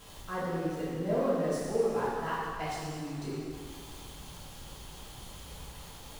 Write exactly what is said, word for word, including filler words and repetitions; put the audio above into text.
I believe that no one knows all about that better than you do.